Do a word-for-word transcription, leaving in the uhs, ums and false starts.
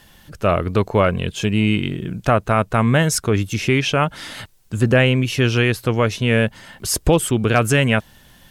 Tak, dokładnie. Czyli ta, ta, ta męskość dzisiejsza, wydaje mi się, że jest to właśnie sposób radzenia